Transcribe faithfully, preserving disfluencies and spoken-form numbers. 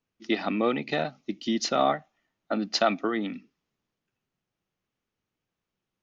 the harmonica, the guitar, and the tambourine.